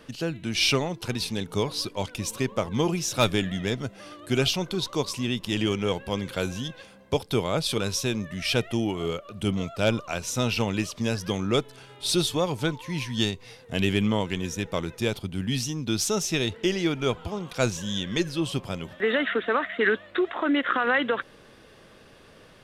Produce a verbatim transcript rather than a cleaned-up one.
Récital de chant traditionnel corse, orchestré par Maurice Ravel lui-même, que la chanteuse corse lyrique Éléonore Pancrazi portera sur la scène du château de Montal à Saint-Jean-l'Espinasse dans le Lot ce soir vingt-huit juillet. Un événement organisé par le théâtre de l'usine de Saint-Céré. Éléonore Pancrazi, mezzo-soprano. Déjà, il faut savoir que c'est le tout premier travail d'orchestre